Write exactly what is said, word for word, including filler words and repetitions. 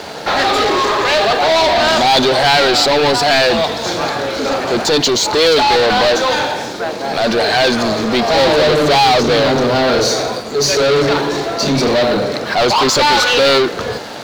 Nigel Harris almost had potential steals there, but Nigel Harris to be called for the foul there. Harris, this third, team's eleven. Harris picks up his third.